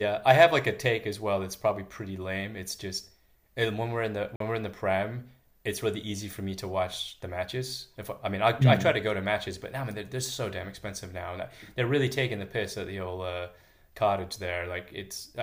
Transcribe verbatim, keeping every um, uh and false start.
Yeah, I have like a take as well that's probably pretty lame. It's just and when we're in the when we're in the Prem, it's really easy for me to watch the matches. If I mean, I, mm. I try to go to matches, but now I mean they're, they're so damn expensive now, and they're really taking the piss at the old uh, cottage there. Like it's